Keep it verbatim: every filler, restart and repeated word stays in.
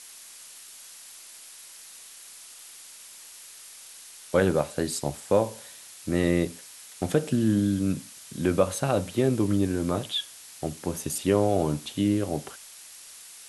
Ouais, le Barça, ils sont forts. Mais en fait, le, le Barça a bien dominé le match en possession, en tir, en